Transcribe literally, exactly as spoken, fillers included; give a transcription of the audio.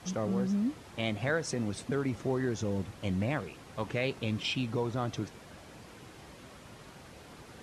Star Wars. Mm-hmm. And Harrison was thirty-four years old and married, okay? And she goes on to